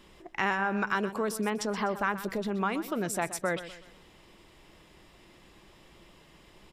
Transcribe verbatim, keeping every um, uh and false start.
um, and of course mental health advocate and mindfulness expert.